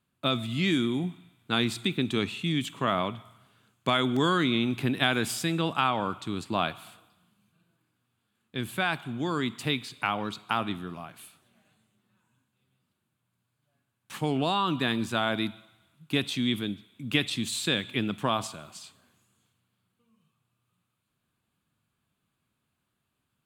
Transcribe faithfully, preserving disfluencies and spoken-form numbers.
of you, now he's speaking to a huge crowd, by worrying can add a single hour to his life. In fact, worry takes hours out of your life. Prolonged anxiety gets you even gets you sick in the process.